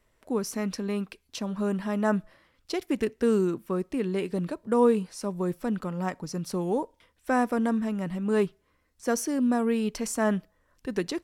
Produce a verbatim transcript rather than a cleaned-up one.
của Centrelink trong hơn hai năm, chết vì tự tử với tỷ lệ gần gấp đôi so với phần còn lại của dân số. Và vào năm hai không hai không, giáo sư Marie Tessan, từ tổ chức